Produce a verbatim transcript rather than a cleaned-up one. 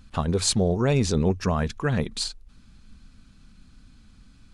kind of small raisin or dried grapes.